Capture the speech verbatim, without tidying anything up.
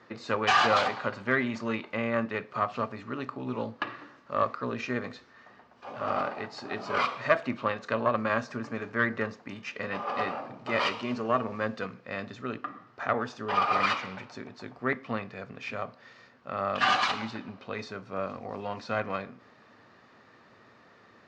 so it, uh, it cuts very easily, and it pops off these really cool little uh, curly shavings. Uh, it's it's a hefty plane. It's got a lot of mass to it. It's made of very dense beech, and it it, get, it gains a lot of momentum and just really powers through any grain change. It's a, it's a great plane to have in the shop. Um, I use it in place of uh, or alongside my